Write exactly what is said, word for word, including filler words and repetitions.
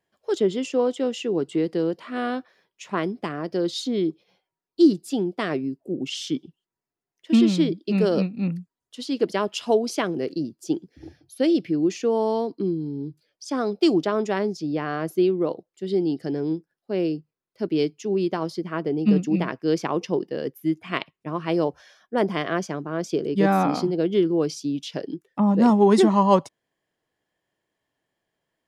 或者是说，就是我觉得它传达的是意境大于故事，就是是一个、嗯嗯嗯嗯、就是一个比较抽象的意境。所以比如说嗯，像第五张专辑啊 Zero， 就是你可能会特别注意到是他的那个主打歌小丑的姿态、嗯嗯、然后还有乱弹阿翔帮他写了一个词、yeah. 是那个日落西沉。哦，那我一直好好听。